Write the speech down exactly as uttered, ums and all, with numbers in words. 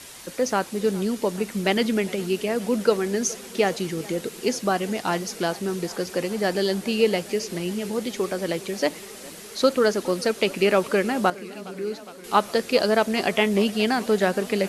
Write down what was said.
सकता है। साथ में जो न्यू पब्लिक मैनेजमेंट है ये क्या है, गुड गवर्नेंस क्या चीज़ होती है, तो इस बारे में आज इस क्लास में हम डिस्कस करेंगे। ज़्यादा लेंथी ये लेक्चर्स नहीं है, बहुत ही छोटा सा लेक्चर्स है। सो थोड़ा सा कॉन्सेप्ट है क्लियर आउट करना है। बाकी की वीडियोस आप तक के अगर आपने अटेंड नहीं किए ना तो जाकर के